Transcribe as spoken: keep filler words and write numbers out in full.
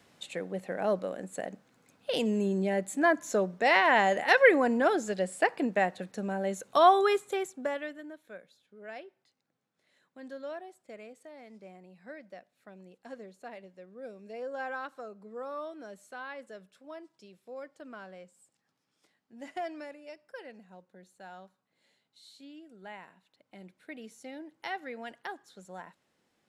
her with her elbow and said, "Hey, Nina, it's not so bad. Everyone knows that a second batch of tamales always tastes better than the first, right?" When Dolores, Teresa, and Danny heard that from the other side of the room, they let off a groan the size of twenty-four tamales. Then Maria couldn't help herself. She laughed, and pretty soon everyone else was laughing.